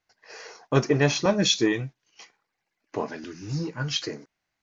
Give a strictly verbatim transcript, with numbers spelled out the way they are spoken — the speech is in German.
Und in der Schlange stehen, boah, wenn du nie anstehen